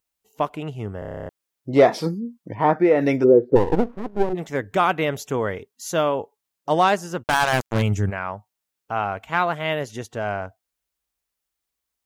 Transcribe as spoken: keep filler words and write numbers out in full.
fucking human. Yes. Happy ending to their story. Happy ending to their goddamn story. So, Eliza's a badass ranger now. Uh, Callahan is just a